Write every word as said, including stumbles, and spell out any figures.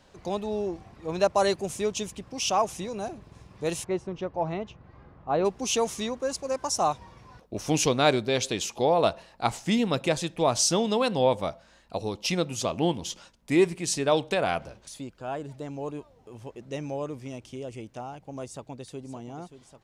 Quando eu me deparei com o fio, eu tive que puxar o fio, né? Verifiquei se não tinha corrente. Aí eu puxei o fio para eles poderem passar. O funcionário desta escola afirma que a situação não é nova. A rotina dos alunos teve que ser alterada. Ficar, eles demoram, demoram vir aqui ajeitar, como isso aconteceu de manhã.